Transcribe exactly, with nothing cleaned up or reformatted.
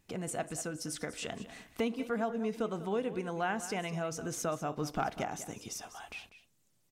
in this episode's description. Thank you for helping me fill the void of being the last standing host of the Self-Helpless Podcast. Thank you so much.